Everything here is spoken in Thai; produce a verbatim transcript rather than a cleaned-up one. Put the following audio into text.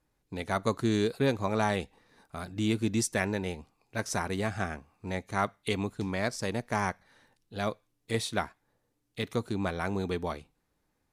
นะครับก็คือเรื่องของอะไร D ก็คือ distance นั่นเองรักษาระยะห่างนะครับ M ก็คือ mask ใส่หน้ากากแล้ว H ล่ะ H ก็คือหมั่นล้างมือบ่อย